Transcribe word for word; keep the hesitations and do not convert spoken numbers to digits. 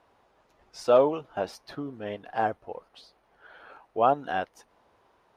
Seoul has two main airports, one at